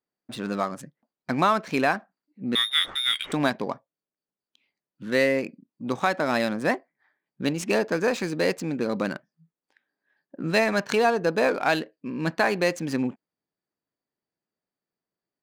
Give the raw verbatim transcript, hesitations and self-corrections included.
של הדבר הזה. הגמרא מתחילה בסתום מהתורה, ודוחה את הרעיון הזה, ונסגרת על זה שזה בעצם מדרבנן. ומתחילה לדבר על מתי בעצם זה מותר.